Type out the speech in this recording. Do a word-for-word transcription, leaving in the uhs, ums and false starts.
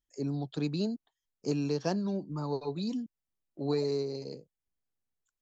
المطربين اللي غنوا مواويل و...